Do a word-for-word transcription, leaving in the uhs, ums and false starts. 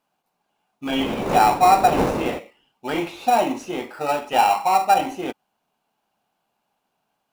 美丽假花瓣蟹为扇蟹科假花瓣蟹